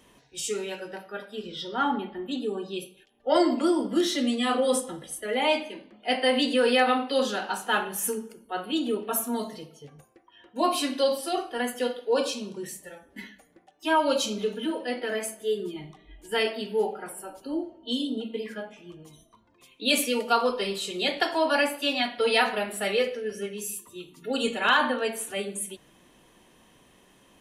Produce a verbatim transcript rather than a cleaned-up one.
Еще я когда в квартире жила, у меня там видео есть. Он был выше меня ростом, представляете? Это видео я вам тоже оставлю ссылку под видео, посмотрите. В общем, тот сорт растет очень быстро. Я очень люблю это растение за его красоту и неприхотливость. Если у кого-то еще нет такого растения, то я прям советую завести. Будет радовать своим цветом.